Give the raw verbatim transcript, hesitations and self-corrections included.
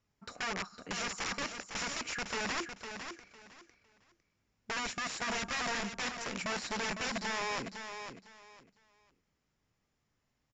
trois. Je sais, en fait, je sais que je suis tombée, mais je me souviens pas de l'impact, je me souviens pas de...